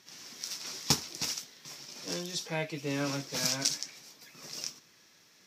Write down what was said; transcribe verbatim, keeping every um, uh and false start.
And just pack it down like that.